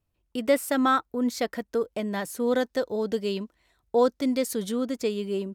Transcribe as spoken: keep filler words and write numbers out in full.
ഇദസ്സമാ ഉൻ ശഖത്തു എന്ന സൂറത്ത് ഓതുകയും ഓത്തിന്റെ സുജൂദ് ചെയ്യുകയും